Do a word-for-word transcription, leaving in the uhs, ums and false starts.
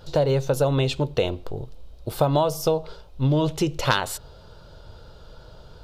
tarefas ao mesmo tempo, o famoso multitask.